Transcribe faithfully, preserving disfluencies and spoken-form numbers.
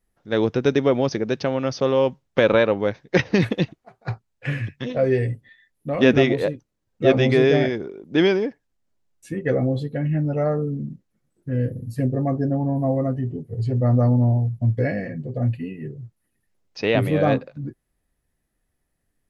le gusta este tipo de música. Este chamo no es solo perrero, pues. Está bien. ¿No? Y a Y la ti, música, y a la ti música, que, dime, dime. sí, que la música en general eh, siempre mantiene uno una buena actitud, porque siempre anda uno contento, tranquilo, Sí, a mí, eh, disfrutando.